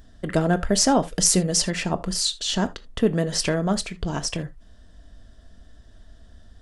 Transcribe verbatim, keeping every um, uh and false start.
had gone up herself as soon as her shop was shut to administer a mustard plaster.